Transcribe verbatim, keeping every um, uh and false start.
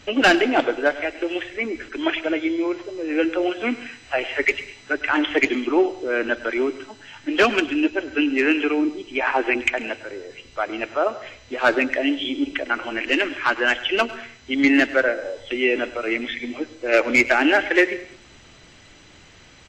ግን አንደኛ በብዛት ያለው ሙስሊም ግማሽ በላይ የሚወልደው የበልጠው ሙስሊም ሳይሰግድ በቃ አንሰግድም ብሎ ነበር የወጣው እንደውም ምንድን ነበር የዘንድሮው ኢድ የሐዘን ቀን ነበር ሲባል የነበረው የሐዘን ቀን እንጂ ኢድ ቀን አልሆነልንም ሐዘናችን ነው የሚል ነበር የነበረው የሙስሊም ሁኔታና ስለዚህ